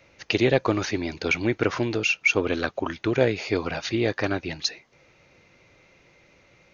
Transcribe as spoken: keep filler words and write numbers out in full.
adquiriera conocimientos muy profundos sobre la cultura y geografía canadiense.